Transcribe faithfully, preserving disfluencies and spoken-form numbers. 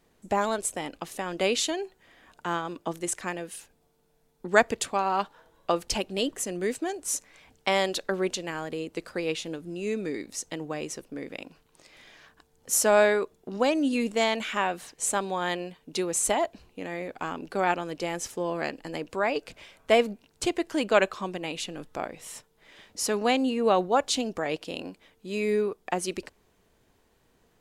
balance then of foundation, um, of this kind of repertoire of techniques and movements, and originality, the creation of new moves and ways of moving. So when you then have someone do a set, you know, um, go out on the dance floor and, and they break, they've typically got a combination of both. So when you are watching breaking, you, as you become